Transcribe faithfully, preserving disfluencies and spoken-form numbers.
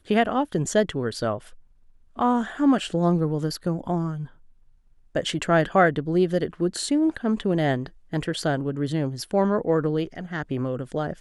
She had often said to herself, "Ah, how much longer will this go on?" But she tried hard to believe that it would soon come to an end, and her son would resume his former orderly and happy mode of life.